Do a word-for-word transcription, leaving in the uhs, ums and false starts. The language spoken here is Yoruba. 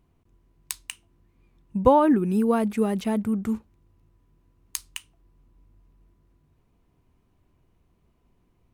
Bọ́ọ̀lù níwájú ajá dúdú.